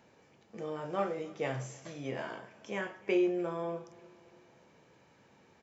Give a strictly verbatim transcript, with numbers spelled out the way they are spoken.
no lah not really kiasi lah kia pain lor